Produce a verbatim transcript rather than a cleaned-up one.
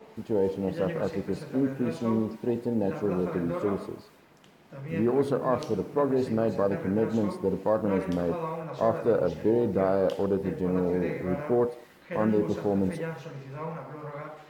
situation of South Africa's increasingly threatened natural water resources. We also ask for the progress made by the commitments the Department has made after a very dire Auditor General report on their performance